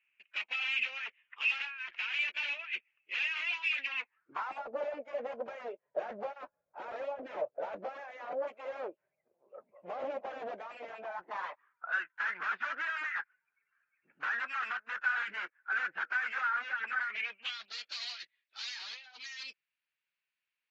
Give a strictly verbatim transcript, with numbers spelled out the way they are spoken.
કપાળી જોઈ અમારા કાર્યકર હોય એને હું સમજુ બાબા કોઈ કે છે કે ભાઈ રાજભા આ રહેવા દો રાજભા અહીંયા આવવું છે એવું બહુ પડે છે ગામની અંદર અત્યારે વર્ષોથી અમે ભાજપમાં મત દેતા હોય છે અને છતાંય જો આવી અમારા વિરુદ્ધમાં બોલતા હોય અને હવે અમે